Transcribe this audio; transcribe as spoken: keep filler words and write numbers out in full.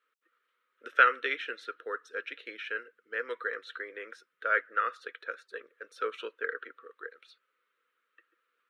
The foundation supports education, mammogram screenings, diagnostic testing, and social therapy programs.